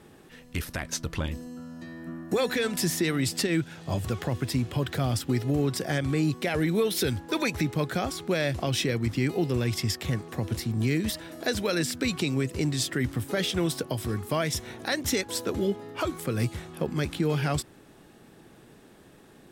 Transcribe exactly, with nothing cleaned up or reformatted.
if that's the plan. Welcome to Series two of the Property Podcast with Wards and me, Gary Wilson, the weekly podcast where I'll share with you all the latest Kent property news, as well as speaking with industry professionals to offer advice and tips that will hopefully help make your house